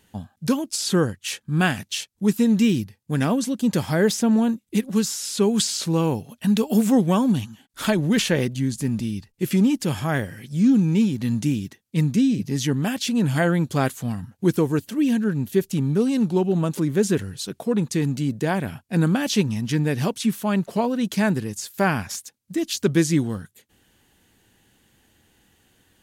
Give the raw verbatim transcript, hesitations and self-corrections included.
Don't search, match with Indeed. When I was looking to hire someone, it was so slow and overwhelming. I wish I had used Indeed. If you need to hire, you need Indeed. Indeed is your matching and hiring platform with over three hundred fifty million global monthly visitors, according to Indeed data, and a matching engine that helps you find quality candidates fast. Ditch the busy work.